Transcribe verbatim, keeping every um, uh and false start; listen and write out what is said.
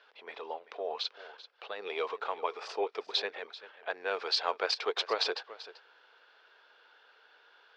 He made a long pause, plainly overcome by the thought that was in him, and nervous how best to express it.